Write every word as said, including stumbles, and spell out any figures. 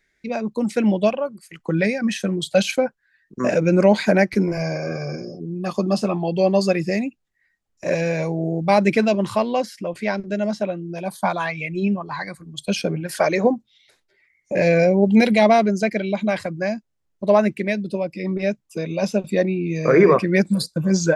دي بقى بتكون في المدرج في الكلية مش في المستشفى. آه، مم. بنروح هناك ن- ناخد مثلا موضوع نظري تاني. آه، وبعد كده بنخلص لو في عندنا مثلا لف على عيانين ولا حاجة في المستشفى بنلف عليهم. آه، وبنرجع بقى بنذاكر اللي احنا أخدناه. وطبعا الكميات بتبقى كميات للأسف يعني آه، رهيبة. كميات مستفزة